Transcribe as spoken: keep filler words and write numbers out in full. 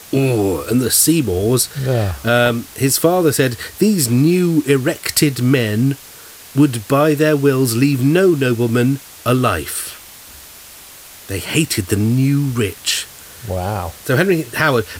oh, and the Seymours. Yeah. Um, his father said, these new erected men would by their wills leave no nobleman alive. They hated the new rich. Wow. So Henry Howard,